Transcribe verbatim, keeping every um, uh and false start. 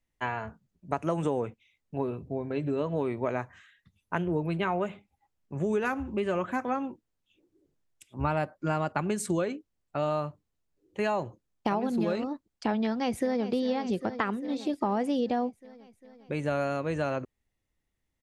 à vặt lông rồi, ngồi ngồi mấy đứa ngồi gọi là ăn uống với nhau ấy, vui lắm. Bây giờ nó khác lắm, mà là là mà tắm bên suối. ờ Thấy không? Tắm Cháu bên còn suối. nhớ, cháu nhớ ngày xưa cháu đi á chỉ có tắm thôi chứ có gì đâu. Bây giờ bây giờ là